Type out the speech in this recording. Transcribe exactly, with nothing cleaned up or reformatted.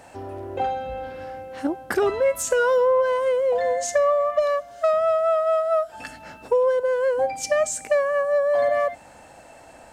How come it's always over when I just got